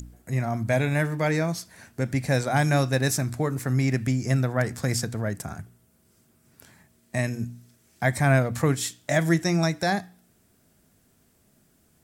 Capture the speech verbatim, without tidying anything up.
you know, I'm better than everybody else, but because I know that it's important for me to be in the right place at the right time. And I kind of approach everything like that.